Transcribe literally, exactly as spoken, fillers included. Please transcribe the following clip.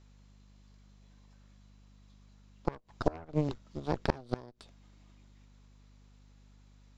Попкорн заказать.